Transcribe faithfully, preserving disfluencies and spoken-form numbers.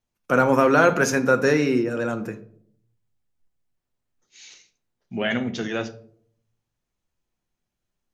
Paramos de hablar, preséntate y adelante. Bueno, muchas gracias